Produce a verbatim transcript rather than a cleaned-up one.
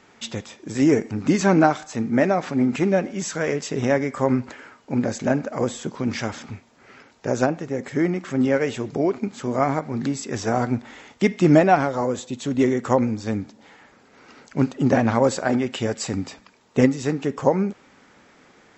Siehe, in dieser Nacht sind Männer von den Kindern Israels hierher gekommen, um das Land auszukundschaften. Da sandte der König von Jericho Boten zu Rahab und ließ ihr sagen, gib die Männer heraus, die zu dir gekommen sind und in dein Haus eingekehrt sind. Denn sie sind gekommen,